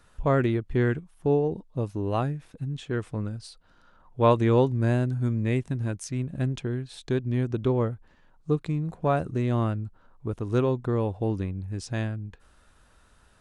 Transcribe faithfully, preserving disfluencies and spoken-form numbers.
party appeared full of life and cheerfulness, while the old man whom Nathan had seen enter stood near the door, looking quietly on, with a little girl holding his hand.